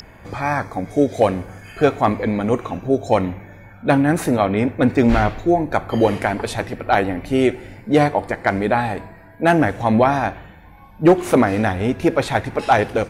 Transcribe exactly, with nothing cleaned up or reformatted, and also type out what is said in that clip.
ภาคของผู้คนเพื่อความเป็นมนุษย์ของผู้คนดังนั้นสิ่งเหล่านี้มันจึงมาพ่วงกับกระบวนการประชาธิปไตยอย่างที่แยกออกจากกันไม่ได้นั่นหมายความว่ายุคสมัยไหนที่ประชาธิปไตยเติบ